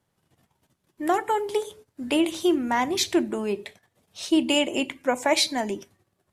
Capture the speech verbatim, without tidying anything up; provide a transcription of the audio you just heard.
Not only did he manage to do it, he did it professionally.